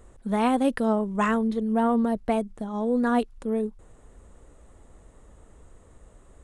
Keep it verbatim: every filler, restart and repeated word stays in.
There they go, round and round my bed the whole night through.